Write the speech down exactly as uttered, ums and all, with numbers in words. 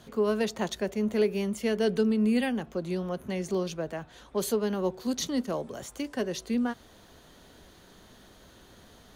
Кува вештачката интелигенција да доминира на подиумот на изложбата, особено во клучните области каде што има